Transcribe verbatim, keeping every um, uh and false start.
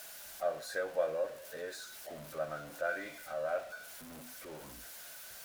El seu valor és complementari a l'arc nocturn.